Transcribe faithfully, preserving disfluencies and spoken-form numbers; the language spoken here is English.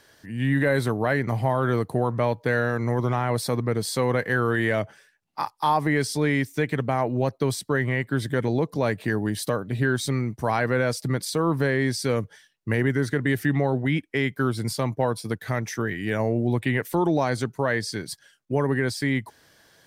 You guys are right in the heart of the Corn Belt there, northern Iowa, southern Minnesota area. Obviously, thinking about what those spring acres are going to look like here, we start to hear some private estimate surveys. Uh, maybe there's going to be a few more wheat acres in some parts of the country. You know, looking at fertilizer prices, what are we going to see